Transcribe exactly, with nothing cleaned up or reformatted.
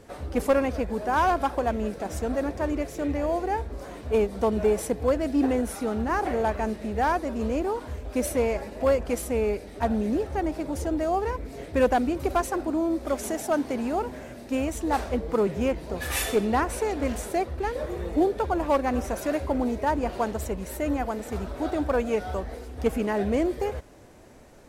que fueron ejecutadas bajo la administración de nuestra dirección de obra, eh, donde se puede dimensionar la cantidad de dinero que se, puede, que se administra en ejecución de obra, pero también que pasan por un proceso anterior, que es la, el proyecto, que nace del SECPLAN junto con las organizaciones comunitarias cuando se diseña, cuando se discute un proyecto, que finalmente